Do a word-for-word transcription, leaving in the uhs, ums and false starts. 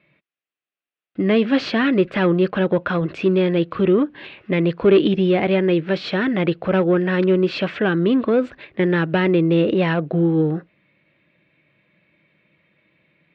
Naivasha nĩ taũni ĩkoragwo kaunti-inĩ ya Nakuru na nĩ kũrĩ iria rĩa Naivasha na rĩkoragwo na nyoni cia flamingos na namba nene ya nguũ.